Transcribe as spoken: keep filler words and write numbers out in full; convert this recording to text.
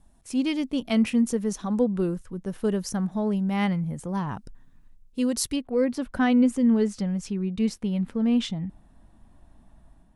Seated at the entrance of his humble booth with the foot of some holy man in his lap, he would speak words of kindness and wisdom as he reduced the inflammation.